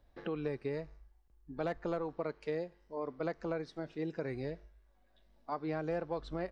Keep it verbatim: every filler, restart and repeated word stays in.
Tool लेके black colour ऊपर रखे और ब्लैक कलर इसमें फिल करेंगे। अब यहाँ लेयर बॉक्स में